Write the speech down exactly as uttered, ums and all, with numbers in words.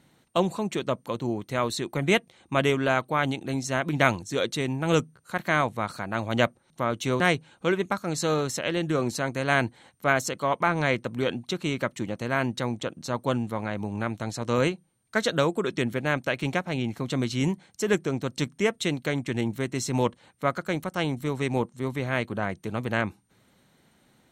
Ông không triệu tập cầu thủ theo sự quen biết mà đều là qua những đánh giá bình đẳng dựa trên năng lực, khát khao và khả năng hòa nhập. Vào chiều nay, huấn luyện viên Park Hang-seo sẽ lên đường sang Thái Lan và sẽ có ba ngày tập luyện trước khi gặp chủ nhà Thái Lan trong trận giao quân vào ngày năm tháng sáu tới. Các trận đấu của đội tuyển Việt Nam tại King Cup hai không một chín sẽ được tường thuật trực tiếp trên kênh truyền hình vê tê xê một và các kênh phát thanh vê o vê một, vê o vê hai của Đài Tiếng nói Việt Nam.